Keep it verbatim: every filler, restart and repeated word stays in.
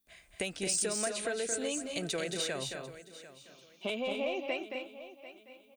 Thank you, Thank so, you so much, much for listening. For listening. Enjoy, Enjoy the show. The show. Hey, hey, hey, thank you.